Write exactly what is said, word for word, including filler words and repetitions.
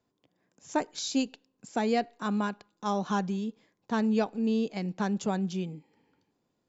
Syed Sheikh Syed Ahmad Al Hadi Tan Yeok Nee and Tan Chuan Jin